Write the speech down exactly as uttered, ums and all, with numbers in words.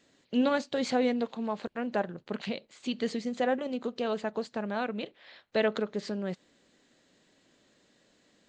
no estoy sabiendo cómo afrontarlo, porque si te soy sincera, lo único que hago es acostarme a dormir, pero creo que eso no es